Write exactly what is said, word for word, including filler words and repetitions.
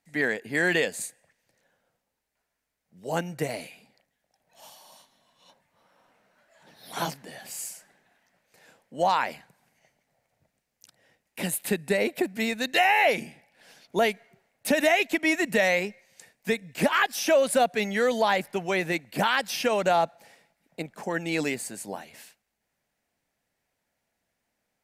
Spirit. Here it is. One day. Love this. Why? Because today could be the day. Like, today could be the day that God shows up in your life the way that God showed up in Cornelius' life.